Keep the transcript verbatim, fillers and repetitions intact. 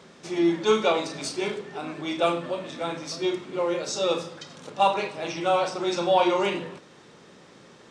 If you do go into dispute, and we don't want you to go into dispute, you're here to serve the public. As you know, that's the reason why you're in.